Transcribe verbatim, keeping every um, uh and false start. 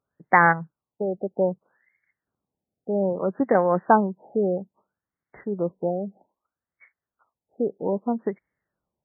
当，对对对，对，我记得我上一次去的时候，去我上次